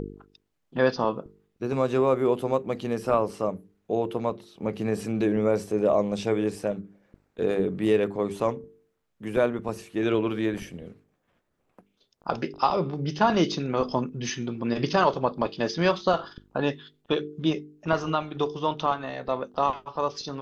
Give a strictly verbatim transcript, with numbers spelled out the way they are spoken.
Evet abi. Dedim acaba bir otomat makinesi alsam. O otomat makinesini de üniversitede anlaşabilirsem e, bir yere koysam güzel bir pasif gelir olur diye düşünüyorum. Abi, abi bu bir tane için mi kon- düşündün bunu? Bir tane otomat makinesi mi, yoksa hani bir en azından bir dokuz on tane ya da daha fazla